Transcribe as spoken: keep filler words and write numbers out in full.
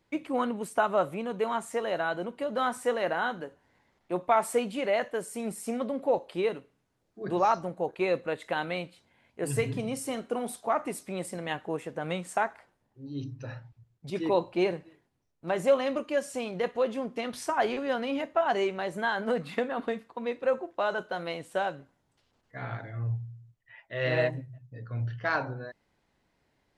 Vi que o ônibus estava vindo, eu dei uma acelerada. No que eu dei uma acelerada, eu passei direto assim em cima de um coqueiro, do lado Putz. de um coqueiro praticamente. Eu sei que Uhum. nisso entrou uns quatro espinhos assim na minha coxa também, saca? Eita. De Que... coqueiro. Mas eu lembro que assim, depois de um tempo saiu e eu nem reparei, mas na, no dia minha mãe ficou meio preocupada também, sabe? Caramba. É, É, é complicado, né?